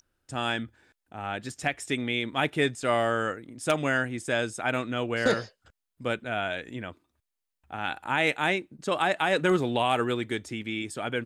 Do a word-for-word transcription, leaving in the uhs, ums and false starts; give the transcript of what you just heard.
time, uh, just texting me. My kids are somewhere, he says. I don't know where, but uh, you know, uh, I I so I, I there was a lot of really good T V. So I've been